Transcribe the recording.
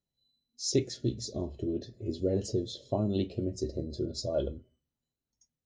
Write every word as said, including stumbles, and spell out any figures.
Six weeks afterward, his relatives finally committed him to an asylum.